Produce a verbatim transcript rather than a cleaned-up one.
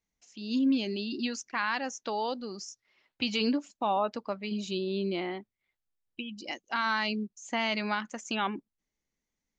firme ali, e os caras todos pedindo foto com a Virgínia. Pedi... Ai, sério, Marta, assim, ó,